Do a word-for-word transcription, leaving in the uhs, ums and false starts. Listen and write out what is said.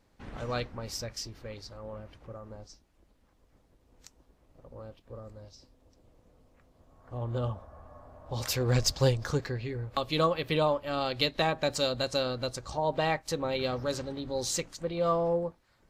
I like my sexy face. I don't want to have to put on that. I don't want to have to put on that. Oh no. Walter Red's playing Clicker Hero. If you don't, if you don't uh, get that, that's a that's a that's a callback to my uh, Resident Evil six video.